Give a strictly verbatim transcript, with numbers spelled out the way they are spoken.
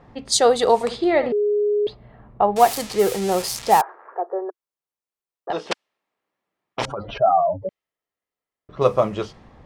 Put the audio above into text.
It shows you over here the of what to do in those steps. That they're not. A child clip. I'm just